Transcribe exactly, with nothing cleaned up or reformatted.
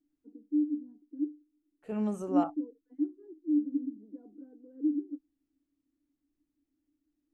Patates yapacaktım. Kırmızılar.